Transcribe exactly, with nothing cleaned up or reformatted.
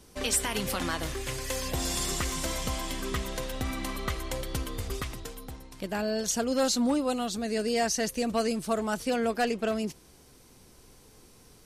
Estar informado. ¿Qué tal? Saludos, muy buenos mediodías. Es tiempo de información local y provincial.